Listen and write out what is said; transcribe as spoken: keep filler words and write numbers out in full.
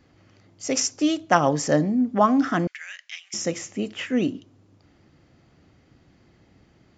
sixty thousand one hundred sixty-three